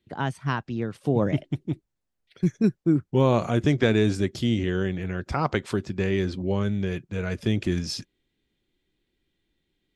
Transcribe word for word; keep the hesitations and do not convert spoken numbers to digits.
us happier for it. Well, I think that is the key here. And, and our topic for today is one that, that I think is